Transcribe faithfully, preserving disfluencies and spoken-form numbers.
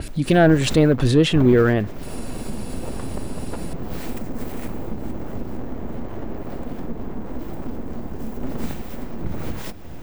You cannot understand the position we are in.